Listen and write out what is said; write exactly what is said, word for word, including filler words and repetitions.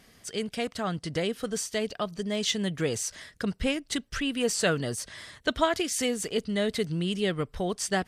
in Cape Town today for the State of the Nation address. Compared to previous SONAs, the party says it noted media reports that